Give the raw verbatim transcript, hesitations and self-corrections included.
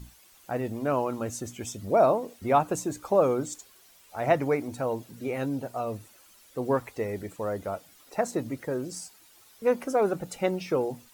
I didn't know, and my sister said, well, the office is closed. I had to wait until the end of the workday before I got tested because, because I was a potential